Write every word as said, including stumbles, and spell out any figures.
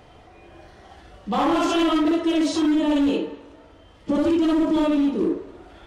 বাবা সাহেব আম্বেদকরের সামনে দাঁড়িয়ে প্রতিজ্ঞাপত্র আমি নিত